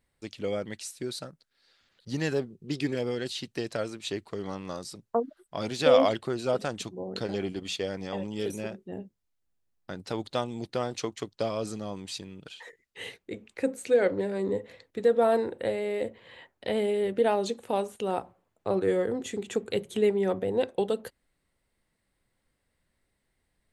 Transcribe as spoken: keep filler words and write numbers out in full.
da kilo vermek istiyorsan yine de bir güne böyle cheat day tarzı bir şey koyman lazım. Ama Ayrıca şey alkol zaten çok bu arada. kalorili bir şey yani onun Evet, yerine kesinlikle. hani tavuktan muhtemelen çok çok daha azını almışsındır. E, Katılıyorum yani. Bir de ben e, e, birazcık fazla alıyorum. Çünkü çok etkilemiyor beni. O da